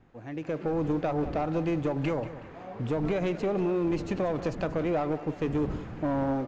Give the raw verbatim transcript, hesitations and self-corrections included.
handicap हो जोटा हो तार जदि यज्ञ यज्ञ हो निश्चित भाव चेष्टा करी आग को से जो